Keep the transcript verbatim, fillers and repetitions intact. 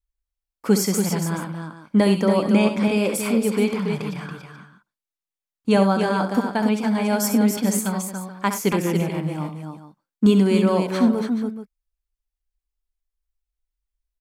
구스 사람아, 너희도 내 칼에 살육을 당하리라. 여호와가 북방을 향하여 손을 펴서 아수르를 멸하며 니느웨로 황무